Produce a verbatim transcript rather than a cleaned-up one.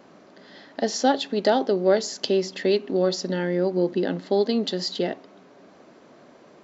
As such, we doubt the worst-case trade war scenario will be unfolding just yet.